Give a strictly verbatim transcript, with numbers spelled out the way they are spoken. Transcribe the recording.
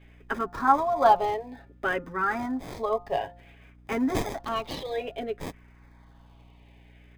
of Apollo eleven by Brian Floca. And this is actually an ex